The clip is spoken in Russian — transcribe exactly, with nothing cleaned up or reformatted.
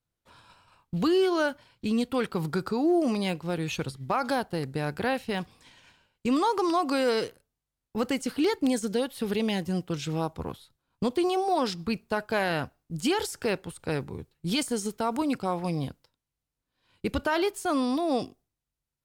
было, и не только в гэ ка у, у меня, говорю еще раз, богатая биография. И много-много вот этих лет мне задают все время один и тот же вопрос. Но ты не можешь быть такая дерзкая, пускай будет, если за тобой никого нет. И Поталицын, ну,